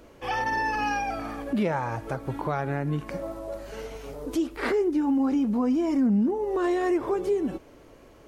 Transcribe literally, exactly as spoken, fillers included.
Iată cu coana, Nica. De când i-o mori boierul, nu mai are hodină.